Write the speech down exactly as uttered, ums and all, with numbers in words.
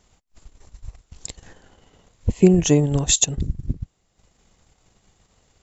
фильм джейн остин